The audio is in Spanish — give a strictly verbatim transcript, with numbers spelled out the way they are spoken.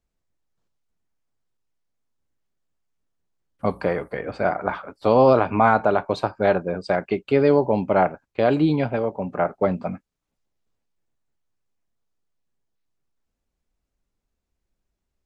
Ok, ok, o sea, las- todas las matas, las cosas verdes, o sea, ¿qué, qué debo comprar? ¿Qué aliños debo comprar? Cuéntame.